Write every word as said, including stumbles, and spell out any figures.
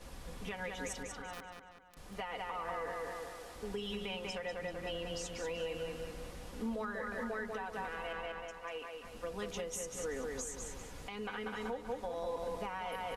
generation students that are leaving sort of the mainstream, more more dogmatic, religious groups. And I'm hopeful that